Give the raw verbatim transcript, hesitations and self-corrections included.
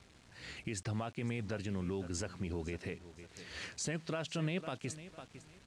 इस धमाके में दर्जनों लोग जख्मी हो गए थे। संयुक्त राष्ट्र ने पाकिस्तान